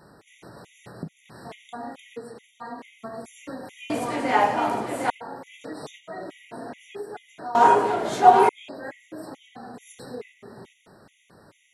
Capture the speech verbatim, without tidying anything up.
Show